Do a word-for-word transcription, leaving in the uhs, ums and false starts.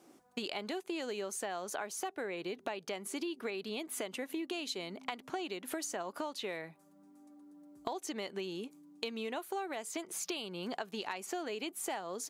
The endothelial cells are separated by density gradient centrifugation and plated for cell culture. Ultimately, immunofluorescent staining of the isolated cells